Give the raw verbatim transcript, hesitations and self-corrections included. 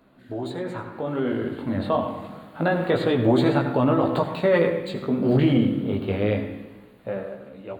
모세 사건을 통해서 하나님께서 이 모세 사건을 어떻게 지금 우리에게